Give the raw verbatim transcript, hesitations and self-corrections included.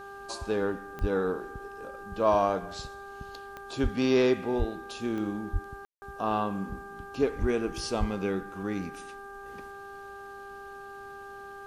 their their dogs to be able to um, get rid of some of their grief.